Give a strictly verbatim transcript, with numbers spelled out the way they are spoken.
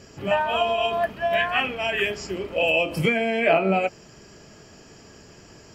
צבאות, ועל הישועות, ועל